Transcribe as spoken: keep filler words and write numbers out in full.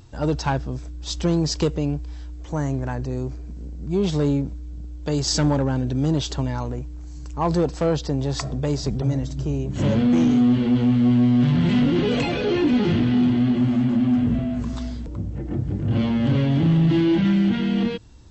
Other type of string skipping playing that I do, usually based somewhat around a diminished tonality. I'll do it first in just the basic diminished key, fret B.